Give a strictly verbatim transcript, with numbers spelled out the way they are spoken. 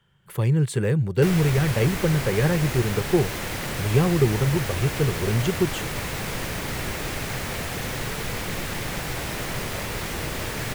ஃபைனல்ஸ்ல முதல் முறையா டைவ் பண்ண தயாராகிட்டு இருந்தப்போ மியாவோட உடம்பு பயத்துல உறைஞ்சு போச்சு.